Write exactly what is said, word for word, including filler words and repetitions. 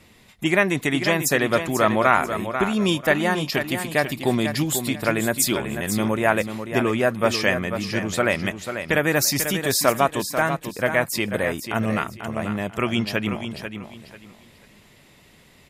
Di grande intelligenza e levatura morale, i primi italiani certificati come giusti tra le nazioni nel memoriale dello Yad Vashem di Gerusalemme per aver assistito e salvato tanti ragazzi ebrei a Nonantola, in provincia di Modena.